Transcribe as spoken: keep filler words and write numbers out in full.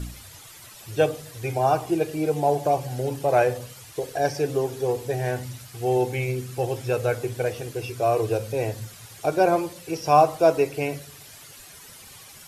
जब दिमाग की लकीर माउथ ऑफ मून पर आए तो ऐसे लोग जो होते हैं वो भी बहुत ज़्यादा डिप्रेशन का शिकार हो जाते हैं। अगर हम इस हाथ का देखें